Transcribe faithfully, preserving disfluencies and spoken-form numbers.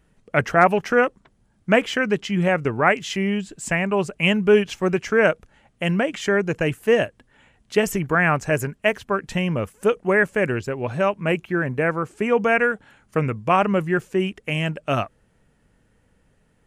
a travel trip? Make sure that you have the right shoes, sandals, and boots for the trip, and make sure that they fit. Jesse Brown's has an expert team of footwear fitters that will help make your endeavor feel better from the bottom of your feet and up.